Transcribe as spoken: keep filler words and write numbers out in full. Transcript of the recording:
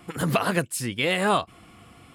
バカちげえよ。